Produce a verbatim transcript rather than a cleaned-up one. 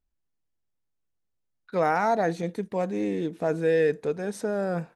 Claro, a gente pode fazer toda essa.